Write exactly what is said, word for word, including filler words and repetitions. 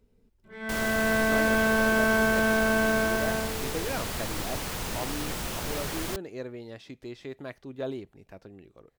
Itt egy olyan felület, ami, ahol az ő önérvényesítését meg tudja lépni. Tehát, hogy mondjuk